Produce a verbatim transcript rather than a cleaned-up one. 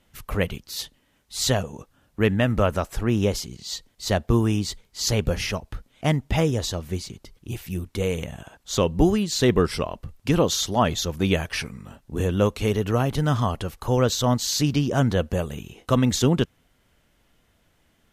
credits. So, remember the three S's, Sabui's Saber Shop, and pay us a visit if you dare. Sabui's Saber Shop. Get a slice of the action. We're located right in the heart of Coruscant's seedy underbelly. Coming soon to